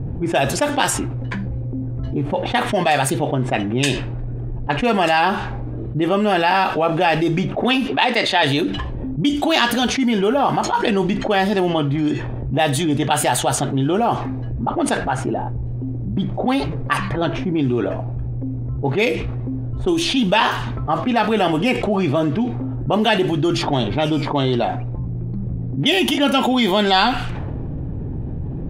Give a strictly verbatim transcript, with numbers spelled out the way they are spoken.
Oui, ça, tout ça qui passe. Il faut, chaque fois, il faut qu'on s'en bien. Actuellement, là, devant nous, là, on va regarder Bitcoin, il va être chargé. Bitcoin à trente-huit mille dollars. Je me rappelle, nos Bitcoin, à un moment de la durée était passé à soixante mille dollars. Par contre, ça qui passe là. Bitcoin à trente-huit mille dollars. OK? So, Shiba, en pile après, là, il y a un cours, il vend tout. Bon, regardez pour Dogecoin. J'ai Dogecoin là. Bien qui quand on court, il vend là.